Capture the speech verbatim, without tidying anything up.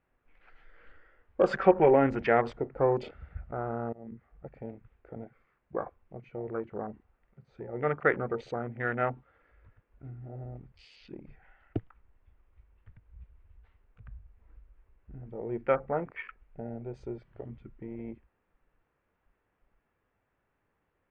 That's a couple of lines of JavaScript code. Um, I can kind of, well, I'll show it later on. Let's see, I'm going to create another sign here now. Uh, let's see. And I'll leave that blank. And this is going to be